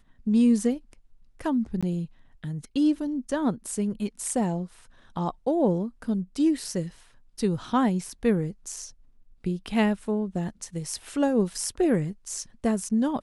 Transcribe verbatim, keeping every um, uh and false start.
Music, company, and even dancing itself are all conducive to high spirits. Be careful that this flow of spirits does not